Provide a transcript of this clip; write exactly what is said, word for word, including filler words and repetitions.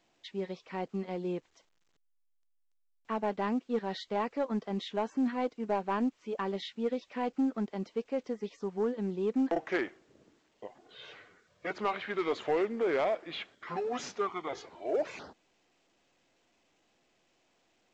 Schwierigkeiten erlebt. Aber dank ihrer Stärke und Entschlossenheit überwand sie alle Schwierigkeiten und entwickelte sich sowohl im Leben... Okay. So. Jetzt mache ich wieder das Folgende, ja. Ich plustere das auf.